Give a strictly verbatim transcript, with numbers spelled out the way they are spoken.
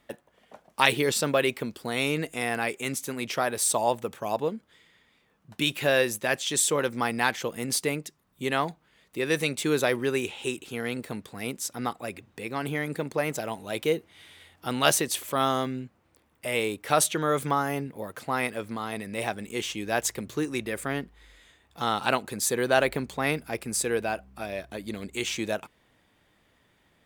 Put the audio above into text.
I hear somebody complain and I instantly try to solve the problem because that's just sort of my natural instinct, you know? The other thing too is I really hate hearing complaints. I'm not like big on hearing complaints. I don't like it unless it's from a customer of mine or a client of mine and they have an issue. That's completely different. Uh, I don't consider that a complaint. I consider that a, a, you know, an issue that